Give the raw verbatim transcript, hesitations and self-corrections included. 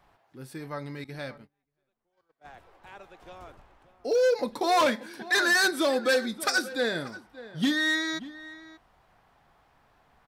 Let's see if I can make it happen. Out of the gun. Ooh, McCoy in the end zone, baby. Touchdown. Yeah.